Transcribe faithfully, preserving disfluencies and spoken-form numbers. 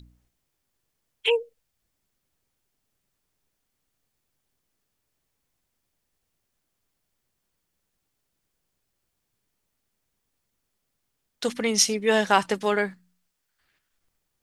Tus principios dejaste por...